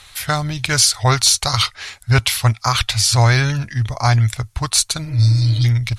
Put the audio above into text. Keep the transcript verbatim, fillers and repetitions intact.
förmiges Holzdach wird von acht Säulen über einem verputzten